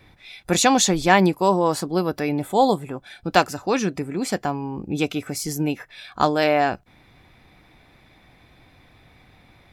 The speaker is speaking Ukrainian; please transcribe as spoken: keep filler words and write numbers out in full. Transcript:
Причому, що я нікого особливо то і не фоловлю. Ну так, заходжу, дивлюся там якихось із них, але...